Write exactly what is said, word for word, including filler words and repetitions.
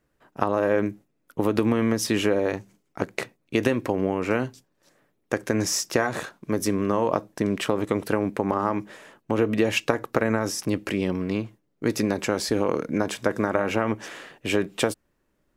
Ale uvedomujeme si, že ak jeden pomôže, tak ten vzťah medzi mnou a tým človekom, ktorému pomáham, môže byť až tak pre nás nepríjemný. Viete, na čo asi ho, na čo tak narážam, že čas